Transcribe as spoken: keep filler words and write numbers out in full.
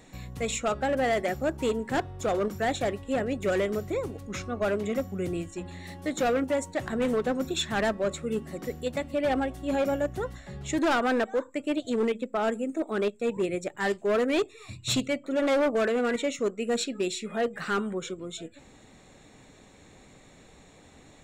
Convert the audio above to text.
তাই সকালবেলা দেখো তিন কাপ চ্যবনপ্রাশ আর কি আমি জলের মধ্যে উষ্ণ গরম জলে গুলে নিয়েছি। তো চ্যবনপ্রাশটা আমি মোটামুটি সারা বছরই খাই। তো এটা খেলে আমার কি হয় বলো তো, শুধু আমার না প্রত্যেকেরই ইমিউনিটি পাওয়ার কিন্তু অনেকটাই বেড়ে যায়। আর গরমে শীতের তুলনায় গরমে মানুষের সর্দি কাশি বেশি হয় ঘাম বসে বসে।